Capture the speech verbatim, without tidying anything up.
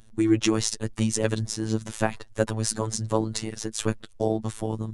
We rejoiced at these evidences of the fact that the Wisconsin Volunteers had swept all before them.